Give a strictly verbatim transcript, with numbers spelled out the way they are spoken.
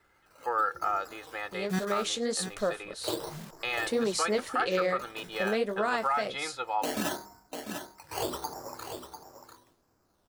for uh, these mandates. The information these, is superfluous. And Toomey sniffed the, the air the media, and made a wry face. James of all